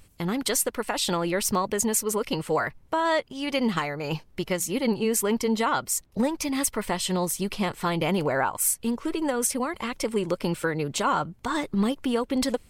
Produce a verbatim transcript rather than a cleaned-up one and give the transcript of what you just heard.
And I'm just the professional your small business was looking for. But you didn't hire me because you didn't use LinkedIn Jobs. LinkedIn has professionals you can't find anywhere else, including those who aren't actively looking for a new job, but might be open to the